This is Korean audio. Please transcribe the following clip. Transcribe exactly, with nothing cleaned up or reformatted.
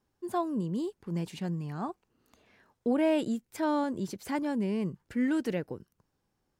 한성님이 보내주셨네요. 올해 이천이십사 년은 블루드래곤,